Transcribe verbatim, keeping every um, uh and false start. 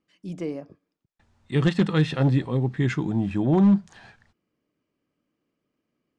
Idee. Ihr richtet euch an die Europäische Union.